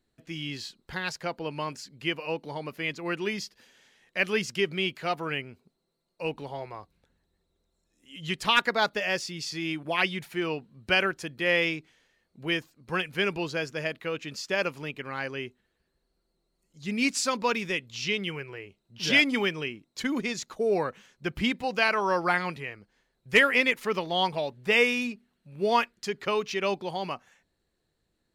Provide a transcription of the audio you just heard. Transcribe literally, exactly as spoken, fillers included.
these past couple of months give Oklahoma fans, or at least at least give me covering Oklahoma. You talk about the S E C, why you'd feel better today with Brent Venables as the head coach instead of Lincoln Riley. You need somebody that genuinely, genuinely, yeah. to his core, the people that are around him, they're in it for the long haul. They want to coach at Oklahoma.